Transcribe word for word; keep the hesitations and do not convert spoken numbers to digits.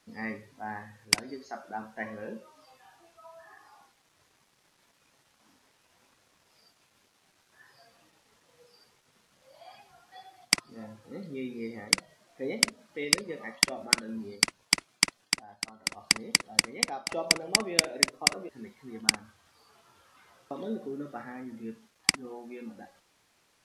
hai ba lấy giúp sập đâm tan lửa rất nhiều gì hả cái tiền nó dân ạc cho ban đường gì và con được học hết và cái nhất gặp cho ban đường máu việc record nó việc thành lịch kia bàn còn mấy người nó phải hai việc vô viên mà đặt